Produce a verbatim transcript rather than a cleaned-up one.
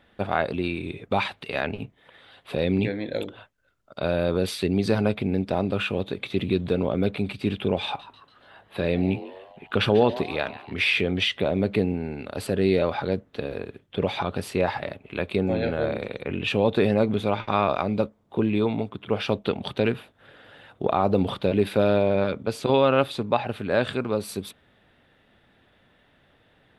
عائلي بحت يعني، فاهمني. جميل قوي. آه بس الميزة هناك ان انت عندك شواطئ كتير جدا واماكن كتير تروحها، فاهمني. كشواطئ يعني، مش مش كأماكن أثرية أو حاجات آه، تروحها كسياحة يعني. لكن ايوه فهمت. آه، الشواطئ هناك بصراحة عندك كل يوم ممكن تروح شاطئ مختلف وقعدة مختلفة، بس هو نفس البحر في الآخر بس.